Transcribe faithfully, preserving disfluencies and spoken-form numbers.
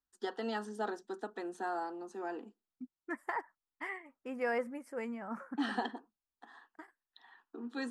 Ya tenías esa respuesta pensada, no se vale. Y yo, es mi sueño. Pues